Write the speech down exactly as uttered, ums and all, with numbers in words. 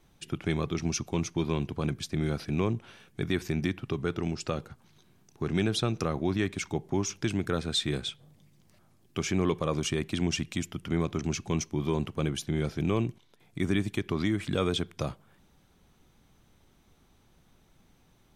του Τμήματος Μουσικών Σπουδών του Πανεπιστημίου Αθηνών με διευθυντή του τον Πέτρο Μουστάκα, που ερμήνευσαν τραγούδια και σκοπούς της Μικράς Ασίας. Το σύνολο παραδοσιακής μουσικής του Τμήματος Μουσικών Σπουδών του Πανεπιστημίου Αθηνών ιδρύθηκε το δύο χιλιάδες επτά